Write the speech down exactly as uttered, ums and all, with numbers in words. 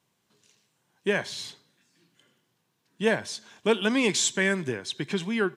Yes. Yes. Let, let me expand this, because we are